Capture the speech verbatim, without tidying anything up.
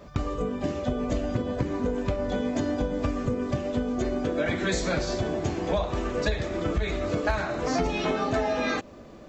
Merry Christmas. One, two, three, hands.